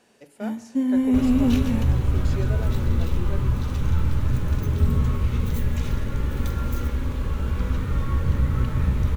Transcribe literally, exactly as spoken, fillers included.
Efes que corresponguin en funció de la normativa vigent.